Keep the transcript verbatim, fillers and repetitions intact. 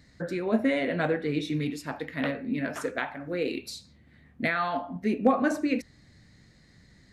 deal with it, and other days you may just have to kind of, you know, sit back and wait. Now, the what must be